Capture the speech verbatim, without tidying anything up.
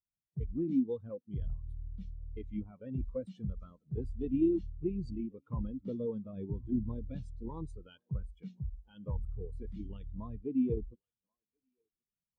It really will help me out. If you have any question about this video, please leave a comment below and I will do my best to answer that question. And of course, if you like my video,